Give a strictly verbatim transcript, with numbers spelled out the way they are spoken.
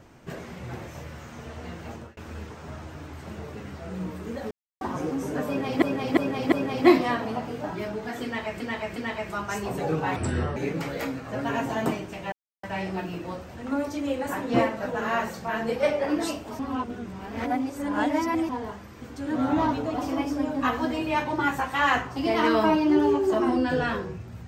Kasi na hindi na hindi na hindi na hindi niya pinakita. Ya bukas sinakat sinakat sinakat papanis sa bahay. Sa taas anay tsaka tayo malibot. Ang mga chinelas yan sa taas pande. Ako din ako masakat. Sige na kaya na lang sa muna lang.